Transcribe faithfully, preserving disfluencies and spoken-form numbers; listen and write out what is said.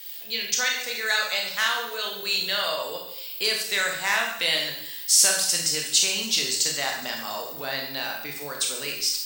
you know, trying to figure out, and how will we know if there have been substantive changes to that memo when uh, before it's released?